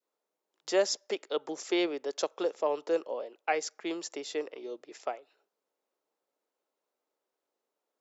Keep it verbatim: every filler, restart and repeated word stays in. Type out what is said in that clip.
Just pick a buffet with a chocolate fountain or an ice cream station and you'll be fine.